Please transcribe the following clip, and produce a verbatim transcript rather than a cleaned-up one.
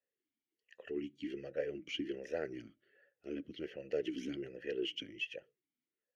Króliki wymagają przywiązania, ale potrafią dać w zamian wiele szczęścia.